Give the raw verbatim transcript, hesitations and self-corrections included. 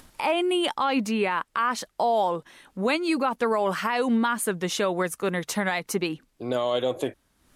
any idea at all when you got the role how massive the show was going to turn out to be? No, I don't think